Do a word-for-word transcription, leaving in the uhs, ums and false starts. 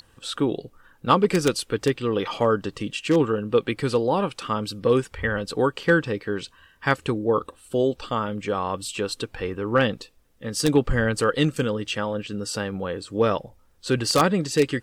of school. Not because it's particularly hard to teach children, but because a lot of times both parents or caretakers have to work full-time jobs just to pay the rent. And single parents are infinitely challenged in the same way as well. So deciding to take your